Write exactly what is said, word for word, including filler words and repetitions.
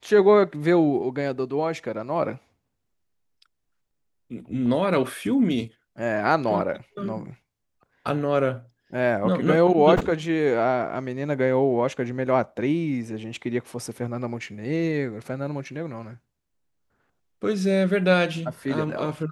Chegou a ver o, o ganhador do Oscar, a Nora? Nora, o filme? É, a Nora. Não- A Nora. É, o Não, que não, ganhou o Oscar não- de. A, a menina ganhou o Oscar de melhor atriz. A gente queria que fosse a Fernanda Montenegro. Fernanda Montenegro não, né? Pois é, é A verdade. A, filha a, dela.